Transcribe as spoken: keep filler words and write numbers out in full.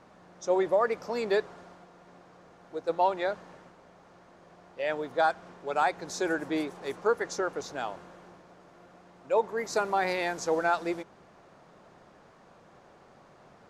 So we've already cleaned it with ammonia, and we've got what I consider to be a perfect surface now. No grease on my hands, so we're not leaving